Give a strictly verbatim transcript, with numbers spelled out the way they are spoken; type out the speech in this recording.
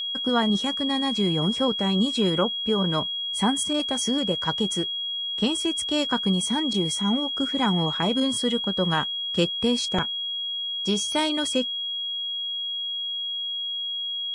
額はにひゃくななじゅうよんひょう対にじゅうろくひょうの賛成多数で可決。建設計画にさんじゅうさんおくフランを配分することが決定した。実際の設計